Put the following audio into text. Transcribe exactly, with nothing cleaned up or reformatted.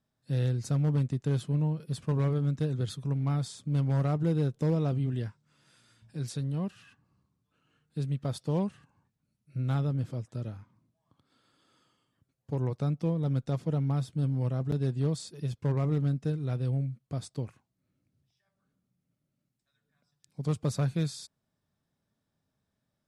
El Salmo veintitrés uno es probablemente el versículo más memorable de toda la Biblia. El Señor es mi pastor, nada me faltará. Por lo tanto, la metáfora más memorable de Dios es probablemente la de un pastor. Otros pasajes